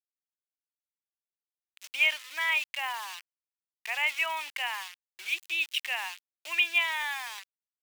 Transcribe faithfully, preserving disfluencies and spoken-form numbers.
Дерзнайка, коровенка, лисичка, у меня.